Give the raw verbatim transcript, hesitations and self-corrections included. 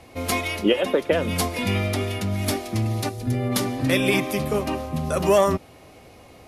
Yes, I can. Ellittico, da buon